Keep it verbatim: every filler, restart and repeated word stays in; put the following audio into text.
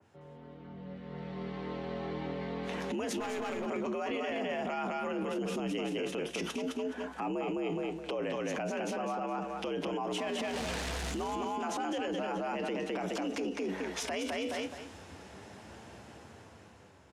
Мы с вами поговорили про вроде смешное действие, что чихнул, а мы, мы, мы то ли сказали слова, то ли то молчали. Но на самом деле за этой картинкой стоит, стоит, стоит